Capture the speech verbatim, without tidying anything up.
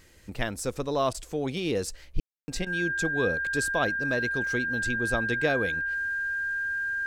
cancer for the last four years. He continued to work despite the medical treatment he was undergoing.